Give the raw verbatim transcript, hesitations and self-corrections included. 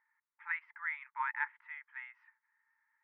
Place green by F two, please.